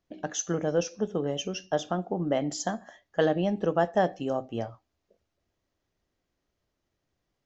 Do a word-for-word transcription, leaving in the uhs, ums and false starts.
Exploradors portuguesos es van convèncer que l'havien trobat a Etiòpia.